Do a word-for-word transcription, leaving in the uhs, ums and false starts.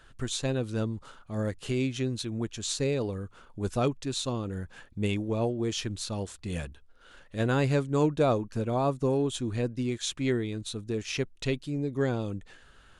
percent of them are occasions in which a sailor, without dishonor, may well wish himself dead. And I have no doubt that of those who had the experience of their ship taking the ground,